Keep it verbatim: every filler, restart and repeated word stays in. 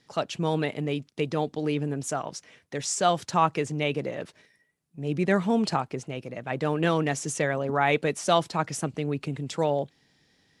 clutch moment and they they don't believe in themselves. Their self-talk is negative. Maybe their home talk is negative. I don't know necessarily, right? But self-talk is something we can control.